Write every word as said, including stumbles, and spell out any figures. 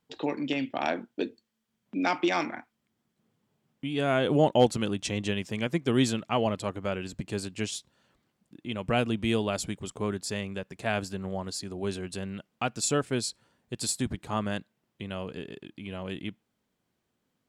court in Game Five, but not beyond that. Yeah, it won't ultimately change anything. I think the reason I want to talk about it is because it just, you know, Bradley Beal last week was quoted saying that the Cavs didn't want to see the Wizards, and at the surface, it's a stupid comment. You know, it, you know, it,